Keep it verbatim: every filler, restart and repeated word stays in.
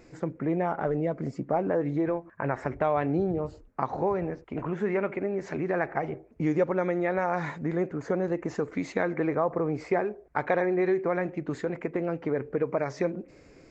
En plena avenida principal, ladrilleros han asaltado a niños, a jóvenes, que incluso hoy día no quieren ni salir a la calle. Y hoy día por la mañana di las instrucciones de que se oficie al delegado provincial, a Carabineros y todas las instituciones que tengan que ver, pero para hacer